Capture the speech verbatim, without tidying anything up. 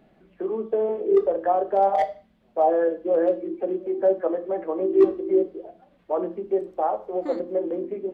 शुरू से इस सरकार का जो है जिस तरीके का कमिटमेंट होनी चाहिए किसी पॉलिसी के साथ, वो कमिटमेंट नहीं थी।